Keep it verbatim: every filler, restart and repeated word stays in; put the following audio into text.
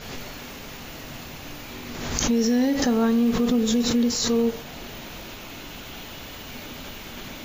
Из-за этого они будут жить в лесу.